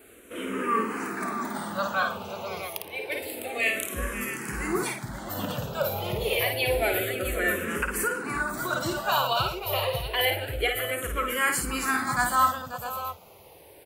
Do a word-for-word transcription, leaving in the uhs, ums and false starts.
Ale jak sobie wspominałaś mi, że pokazałam, pokazałam.